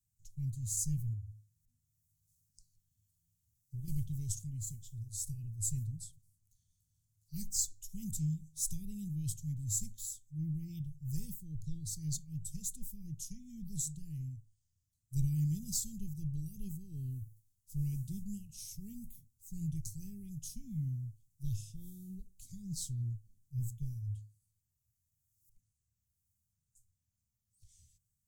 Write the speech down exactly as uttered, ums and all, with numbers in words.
twenty-seven. I'll go back to verse twenty-six because that's the start of the sentence. Acts twenty, starting in verse twenty-six, we read, "Therefore Paul says, I testify to you this day that I am innocent of the blood of all, for I did not shrink from declaring to you the whole counsel of God."